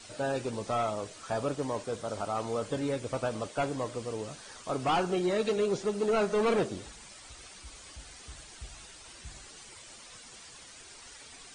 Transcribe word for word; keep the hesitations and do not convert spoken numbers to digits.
पता है कि मुता खैबर के मौके पर हराम हुआ, फिर यह है कि फतह मक्का के मौके पर हुआ, और बाद में यह है कि नहीं उस वक्त भी नहीं हज़रत उमर ने किया।